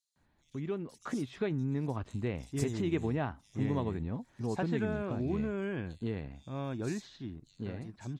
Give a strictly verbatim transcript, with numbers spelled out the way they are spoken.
뭐 이런 큰 이슈가 있는 것 같은데 예, 대체 이게 뭐냐 궁금하거든요. 예. 이거 어떤 사실은 얘기입니까? 오늘 예. 어, 열 시 예. 잠시